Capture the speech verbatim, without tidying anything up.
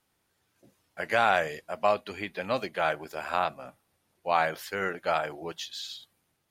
A guy about to hit another guy with a hammer while third guy watches.